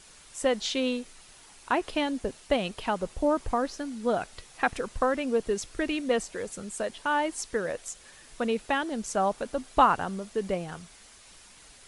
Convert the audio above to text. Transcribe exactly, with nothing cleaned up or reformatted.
Said she, "I can but think how the poor parson looked, after parting with his pretty mistress in such high spirits, when he found himself at the bottom of the dam."